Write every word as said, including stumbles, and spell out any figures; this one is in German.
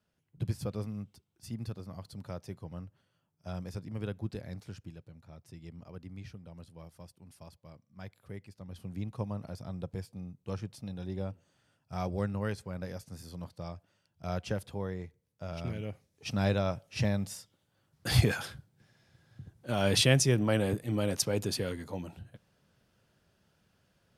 Du bist zweitausendsieben, zweitausendacht zum K C gekommen. Ähm, es hat immer wieder gute Einzelspieler beim K C gegeben, aber die Mischung damals war fast unfassbar. Mike Craig ist damals von Wien gekommen, als einer der besten Torschützen in der Liga. Uh, Warren Norris war in der ersten Saison noch da. Uh, Jeff Torrey, uh, Schneider, Schneider, Chance. Ja. Uh, Chance ist in meine, in meine zweites Jahr gekommen.